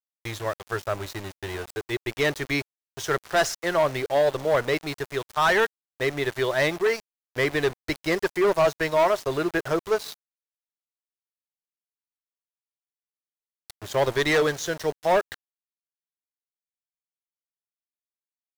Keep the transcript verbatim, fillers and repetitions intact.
these weren't the first time we've seen these videos. They began to be to sort of press in on me all the more. It made me to feel tired, made me to feel angry, made me to begin to feel, if I was being honest, a little bit hopeless. We saw the video in Central Park.